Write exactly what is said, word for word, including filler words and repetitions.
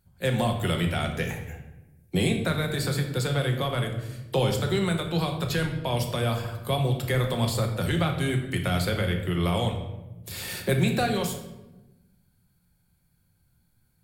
En mä oo kyllä mitään tehnyt. Niin internetissä sitten Severin kaverit toista kymmentä tuhatta tsemppausta ja kamut kertomassa, että hyvä tyyppi tää Severi kyllä on. Et mitä jos